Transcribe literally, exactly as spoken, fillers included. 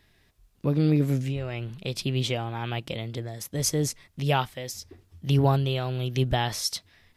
we're going to be reviewing a T V show, and I might get into this. This is The Office, the one, the only, the best